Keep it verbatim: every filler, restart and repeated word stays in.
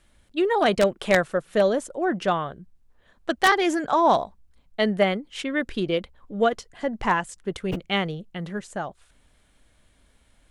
You know I don't care for Phyllis or John. But that isn't all." And then she repeated what had passed between Annie and herself.